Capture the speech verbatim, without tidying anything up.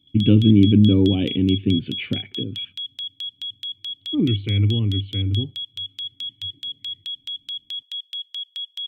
He doesn't even know why anything's attractive. Understandable, understandable.